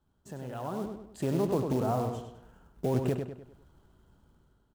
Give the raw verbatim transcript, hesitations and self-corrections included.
se negaban siendo torturados, porque